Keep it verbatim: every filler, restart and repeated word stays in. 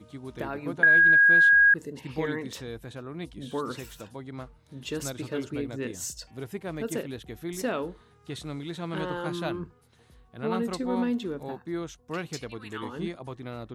Αιτιότερα έγινε χθες στην πόλη της Θεσσαλονίκης στις έξι το απόγευμα στην Αριστοτέλους Μεγνατία. Βρεθήκαμε εκεί φίλες και φίλοι so, και συνομιλήσαμε um, με τον Χασάν, έναν άνθρωπο ο οποίος προέρχεται από την περιοχή, από την Ανατολή